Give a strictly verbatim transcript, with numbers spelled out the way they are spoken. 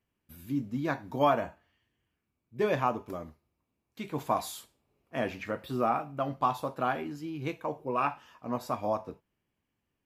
vida. E agora? Deu errado o plano. O que que eu faço? É, a gente vai precisar dar um passo atrás e recalcular a nossa rota.